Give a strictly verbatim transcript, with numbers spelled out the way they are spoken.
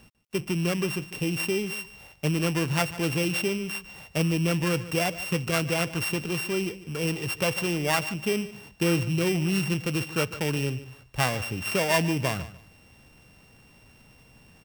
that the numbers of cases and the number of hospitalizations and the number of deaths have gone down precipitously, and especially in Washington, there is no reason for this draconian policy. So I'll move on.